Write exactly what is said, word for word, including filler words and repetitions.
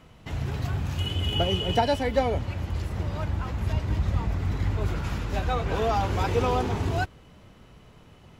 चाचा साइड जाओ. बाजूला